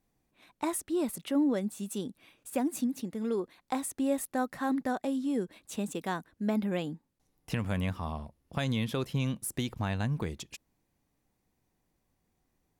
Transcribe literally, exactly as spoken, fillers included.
S B S 中文集锦，详情请登录 s b s dot com dot a u 前斜杠 mentoring。听众朋友您好，欢迎您收听 Speak My Language。